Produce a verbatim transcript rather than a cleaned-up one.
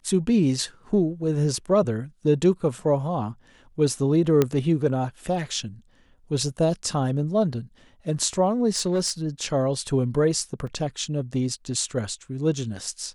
Soubise, who, with his brother, the Duke of Rohan, was the leader of the Huguenot faction, was at that time in London, and strongly solicited Charles to embrace the protection of these distressed religionists.